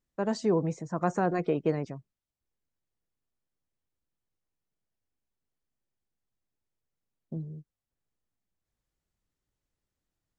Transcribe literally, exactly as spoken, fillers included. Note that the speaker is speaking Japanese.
新しいお店探さなきゃいけないじゃん。うん。